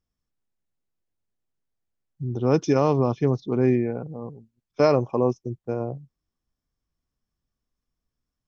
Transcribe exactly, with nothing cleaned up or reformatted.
دلوقتي اه بقى في مسؤولية، آه، فعلا خلاص انت